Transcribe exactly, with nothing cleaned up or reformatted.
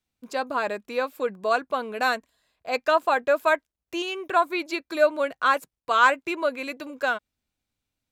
आमच्या भारतीय फुटबॉल पंगडान एकाफाटोफाट तीन ट्रॉफी जिखल्यो म्हूण आज पार्टी म्हगेली तुमकां.